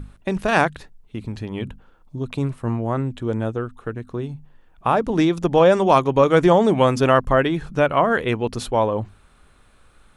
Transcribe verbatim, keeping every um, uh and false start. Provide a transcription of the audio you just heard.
In fact," he continued, looking from one to another critically, "I believe the boy and the Wogglebug are the only ones in our party that are able to swallow."